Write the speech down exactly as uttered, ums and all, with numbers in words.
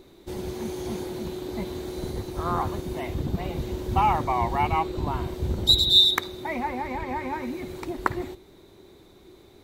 Oh, look at that. Man, it's a fireball right off the line. Hey, hey, hey, hey, hey, hey, yes, yes, yes.